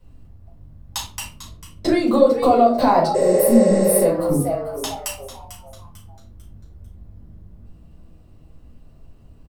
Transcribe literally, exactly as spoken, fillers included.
Three gold color card circle.